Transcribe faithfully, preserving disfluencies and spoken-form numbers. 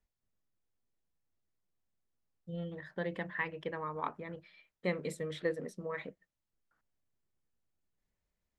مم، اختاري كام حاجة كده مع بعض يعني. كام اسم، مش لازم اسم واحد.